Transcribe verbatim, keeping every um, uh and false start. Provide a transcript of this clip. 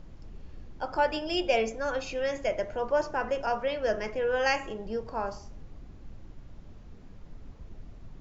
Accordingly, there is no assurance that the proposed public offering will materialise in due course.